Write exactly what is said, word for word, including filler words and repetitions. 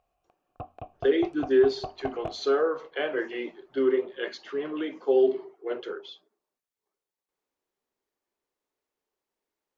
They do this to conserve energy during extremely cold winters.